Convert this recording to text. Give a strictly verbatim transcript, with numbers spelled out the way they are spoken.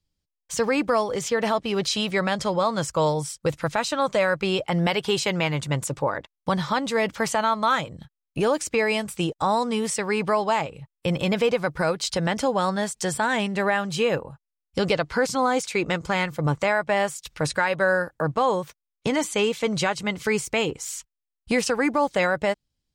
Cerebral is here to help you achieve your mental wellness goals with professional therapy and medication management support. one hundred percent online. You'll experience the all-new Cerebral Way, an innovative approach to mental wellness designed around you. You'll get a personalized treatment plan from a therapist, prescriber, or both in a safe and judgment-free space. Your Cerebral therapist